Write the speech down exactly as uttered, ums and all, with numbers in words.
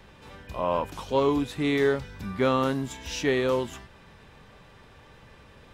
of clothes here, guns, shells,